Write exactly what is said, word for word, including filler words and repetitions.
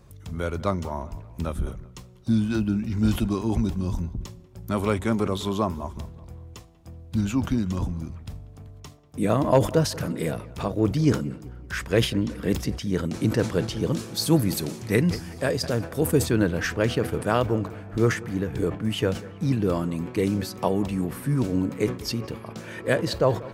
Ich werde dankbar dafür. Ich möchte aber auch mitmachen. Na, vielleicht können wir das zusammen machen. Ist okay, machen wir. Ja, auch das kann er. Parodieren. Sprechen, rezitieren, interpretieren, sowieso. Denn er ist ein professioneller Sprecher für Werbung, Hörspiele, Hörbücher, E-Learning, Games, Audio, Führungen et cetera. Er ist auch